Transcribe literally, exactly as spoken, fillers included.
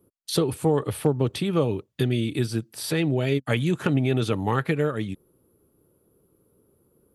So for for Motivo, Emmy, is it the same way? Are you coming in as a marketer? Are you